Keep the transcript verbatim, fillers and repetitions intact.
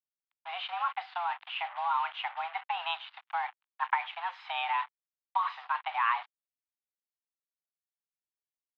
A gente vê uma pessoa que chegou aonde chegou, independente se for na parte financeira, posses materiais,